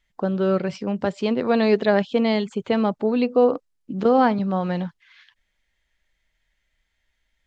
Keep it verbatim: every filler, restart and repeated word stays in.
cuando recibo un paciente. Bueno, yo trabajé en el sistema público dos años más o menos.